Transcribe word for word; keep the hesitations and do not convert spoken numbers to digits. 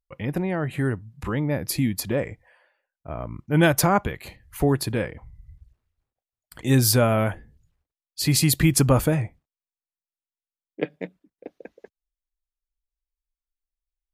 Anthony and I are here to bring that to you today. Um, and that topic for today is uh, Cece's Pizza Buffet.